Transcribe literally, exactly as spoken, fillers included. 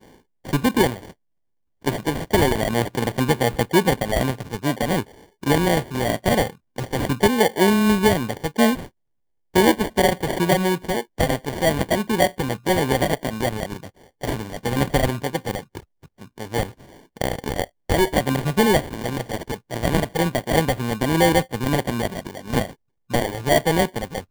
Si tú tienes, si tú tienes telegramas, por ejemplo, para facturas catalanas, facturas catalanas, y andas a hacer, o sea, si tengo un millón de fotos, tengo que esperar que suba mucho para que sea una cantidad que me pueda llegar a cambiar la vida. Es decir, me puedo mejorar un poco, pero, pues bueno, eh, la, la conversación es la siguiente, es que al ganar treinta, cuarenta, cincuenta mil euros, pues no me va a cambiar la vida, no, vale, los voy a tener, pero